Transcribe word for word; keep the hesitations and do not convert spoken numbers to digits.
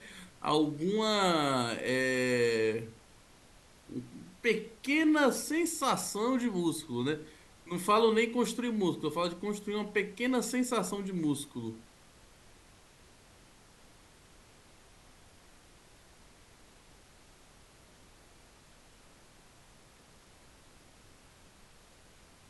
alguma é, pequena sensação de músculo, né? Não falo nem construir músculo, eu falo de construir uma pequena sensação de músculo.